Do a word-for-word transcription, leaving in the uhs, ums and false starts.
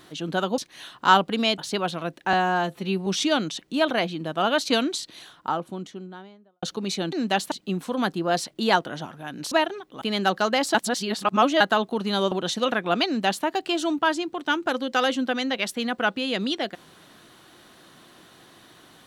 La Junta de Govern, el primer, les seves atribucions i el règim de delegacions, el funcionament de les comissions d'estats informatives i altres òrgans. El govern, la tinent d'alcaldessa, Maugetat, el coordinador d'elaboració del reglament, destaca que és un pas important per dotar l'Ajuntament d'aquesta eina pròpia i a mida que